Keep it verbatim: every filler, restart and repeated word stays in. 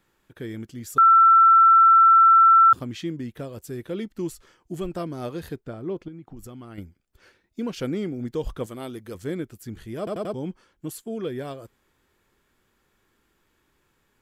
קיימת לישראל חמישים בעיקר עצי אקליפטוס ובנתה מערכת תעלות לניקוז המים. עם השנים ומתוך כוונה לגוון את הצמחייה במקום נוספו ליער